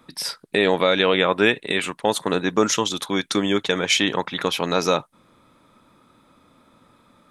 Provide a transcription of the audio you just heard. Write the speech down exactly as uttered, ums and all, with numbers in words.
Et on va aller regarder, et je pense qu'on a des bonnes chances de trouver Tomio Kamashi en cliquant sur NASA.